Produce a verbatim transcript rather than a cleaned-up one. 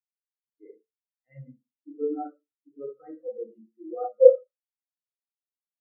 Okay. And it was not, it was quite opposite to what the